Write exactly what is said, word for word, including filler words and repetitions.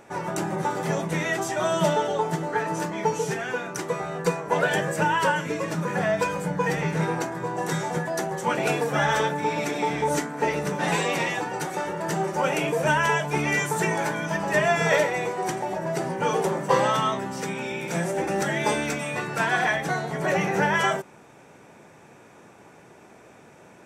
You'll get your retribution for that time you had to pay. Twenty-five years to pay the man. Twenty-five years to the day. No apologies can bring it back. You paid half.